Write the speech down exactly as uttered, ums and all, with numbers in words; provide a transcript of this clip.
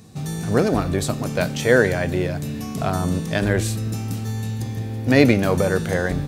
I really want to do something with that cherry idea, um, and there's maybe no better pairing